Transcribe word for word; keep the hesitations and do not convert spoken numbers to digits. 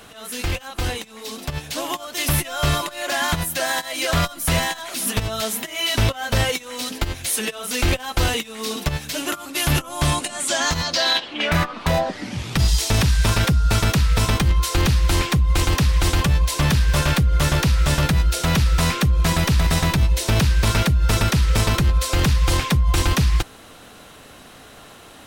Вот и все, мы расстаемся. Звезды падают, слезы капают, друг без друга задохнемся.